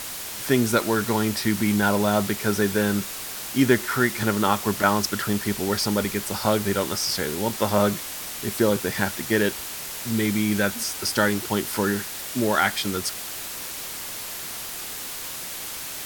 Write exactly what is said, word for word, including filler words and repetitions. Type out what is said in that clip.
things that were going to be not allowed because they then either create kind of an awkward balance between people where somebody gets a hug, they don't necessarily want the hug, they feel like they have to get it. Maybe that's the starting point for more action that's